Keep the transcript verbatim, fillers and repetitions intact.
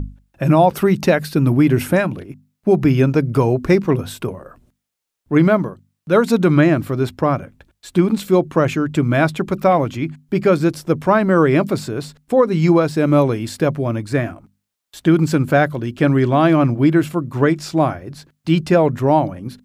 and all three texts in the Wieters family will be in the Go Paperless store. Remember, there's a demand for this product. Students feel pressure to master pathology because it's the primary emphasis for the U S M L E Step one exam. Students and faculty can rely on Wieters for great slides, detailed drawings,